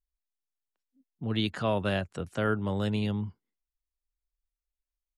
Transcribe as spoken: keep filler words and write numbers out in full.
what do you call that? The third millennium.